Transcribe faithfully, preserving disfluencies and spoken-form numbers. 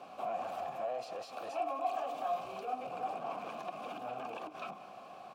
はいはい、よしよし。